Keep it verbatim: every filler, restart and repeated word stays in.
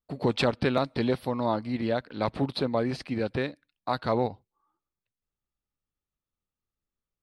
Lekuko txartela, telefono agiriak lapurtzen badizkidate, akabo.